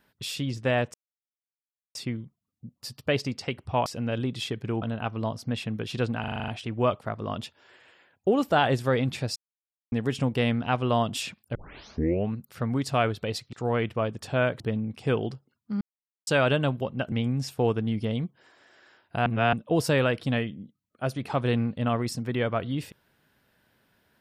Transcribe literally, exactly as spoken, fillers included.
she's there to to basically take part in their leadership at all in an Avalanche mission, but she doesn't actually work for Avalanche. All of that is very interesting. In the original game, Avalanche from Wutai was basically destroyed by the Turks, been killed. Mm-hmm. So I don't know what that means for the new game. Um, and also, like, you know, as we covered in, in our recent video about Yuffie,